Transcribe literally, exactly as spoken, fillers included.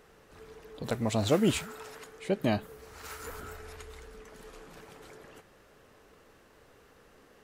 To tak można zrobić? Świetnie.